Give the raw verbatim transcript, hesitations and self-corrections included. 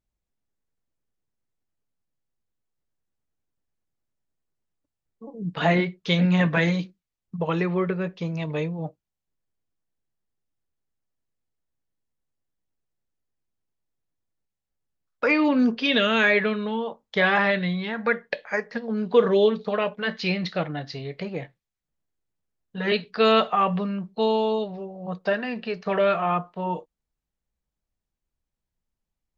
भाई किंग है भाई। बॉलीवुड का किंग है भाई वो। भाई उनकी ना आई डोंट नो क्या है नहीं है, बट आई थिंक उनको रोल थोड़ा अपना चेंज करना चाहिए, ठीक है। लाइक अब उनको वो होता है ना कि थोड़ा आप